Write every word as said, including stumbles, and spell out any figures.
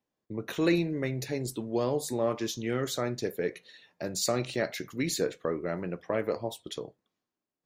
McLean maintains the world's largest neuroscientific and psychiatric research program in a private hospital.